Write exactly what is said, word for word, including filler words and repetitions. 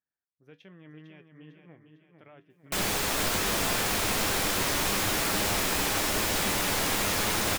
Зачем мне менять, ну, тратить?